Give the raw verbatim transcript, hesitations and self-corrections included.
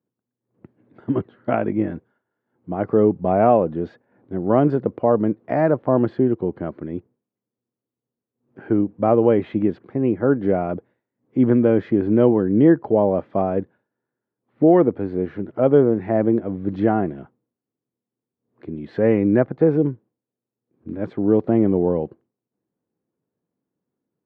I'm going to try it again. Microbiologist that runs a department at a pharmaceutical company who, by the way, she gives Penny her job even though she is nowhere near qualified for the position other than having a vagina. Can you say nepotism? That's a real thing in the world.